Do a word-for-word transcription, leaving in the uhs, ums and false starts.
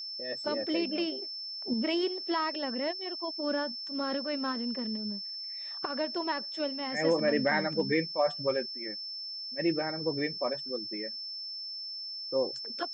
ऐसी ऐसा ही था। कंप्लीटली ग्रीन फ्लैग लग रहा है मेरे को पूरा तुम्हारे को इमेजिन करने में, अगर तुम एक्चुअल में मैं ऐसे वो से मेरी बन बहन पाए हमको तो। ग्रीन फॉरेस्ट बोलती है। मेरी बहन हमको ग्रीन फॉरेस्ट बोलती है। तो तब